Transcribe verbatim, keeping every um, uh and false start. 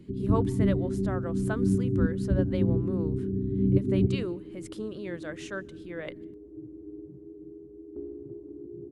He hopes that it will startle some sleeper so that they will move. If they do, his keen ears are sure to hear it.